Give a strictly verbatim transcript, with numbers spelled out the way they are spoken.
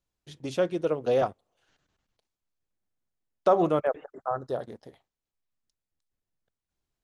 दिशा की तरफ गया तब उन्होंने अपने प्राण त्यागे थे।